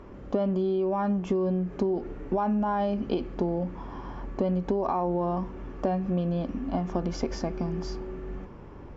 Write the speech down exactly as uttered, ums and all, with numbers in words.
twenty-one June nineteen eighty-two, twenty-two hour ten minute and forty-six seconds.